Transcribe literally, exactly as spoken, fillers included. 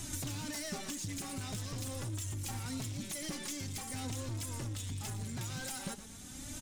सारे खुशी मनाओ, साईं के गीत गाओ।